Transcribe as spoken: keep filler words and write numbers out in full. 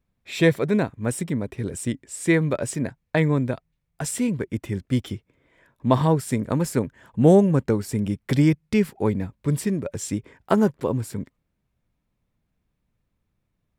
chef ꯑꯗꯨꯅ ꯃꯁꯤꯒꯤ ꯃꯊꯦꯜ ꯑꯁꯤ ꯁꯦꯝꯕ ꯑꯁꯤꯅ ꯑꯩꯉꯣꯟꯗ ꯑꯁꯦꯡꯕ ꯏꯊꯤꯜ ꯄꯤꯈꯤ; ꯃꯍꯥꯎꯁꯤꯡ ꯑꯃꯁꯨꯡ ꯃꯑꯣꯡ-ꯃꯇꯧꯁꯤꯡꯒꯤ ꯀ꯭ꯔꯤꯌꯦꯇꯤꯕ ꯑꯣꯏꯅ ꯄꯨꯟꯁꯤꯟꯕ ꯑꯁꯤ ꯑꯉꯛꯄ ꯑꯃꯁꯨꯡ